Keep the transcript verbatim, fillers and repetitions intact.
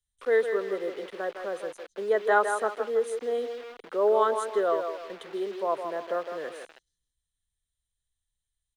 Prayers were emitted into thy presence, and yet thou sufferedst me to go on still and to be involved in that darkness.